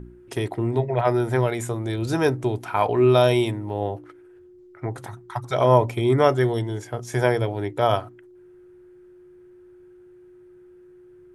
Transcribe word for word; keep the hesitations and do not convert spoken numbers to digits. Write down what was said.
이렇게 공동으로 하는 생활이 있었는데 요즘엔 또 다 온라인 뭐, 뭐 다 각자 어, 개인화되고 있는 세, 세상이다 보니까